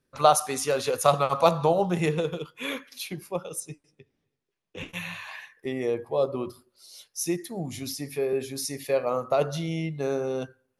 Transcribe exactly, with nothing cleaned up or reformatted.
place spéciale, ça n'a pas de nom, mais euh, tu vois, c'est... Et euh, quoi d'autre? C'est tout. Je sais faire, je sais faire un tagine. euh,